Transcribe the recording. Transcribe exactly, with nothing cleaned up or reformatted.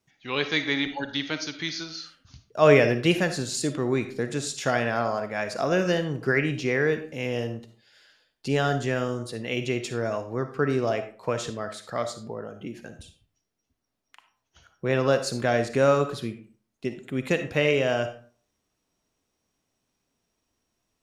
You really think they need more defensive pieces? Oh, yeah, their defense is super weak. They're just trying out a lot of guys. Other than Grady Jarrett and Deion Jones and A J Terrell, we're pretty, like, question marks across the board on defense. We had to let some guys go because we, did, we couldn't pay uh,